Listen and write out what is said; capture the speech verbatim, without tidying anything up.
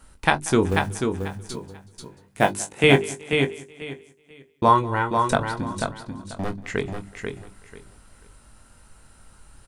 Cat silver, cat silver, cat's hair, hair, long round substance, substance, tree, tree.